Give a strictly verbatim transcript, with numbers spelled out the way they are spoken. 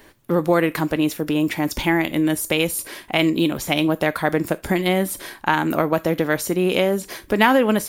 rewarded companies for being transparent in this space and, you know, saying what their carbon footprint is um, or what their diversity is. But now they want to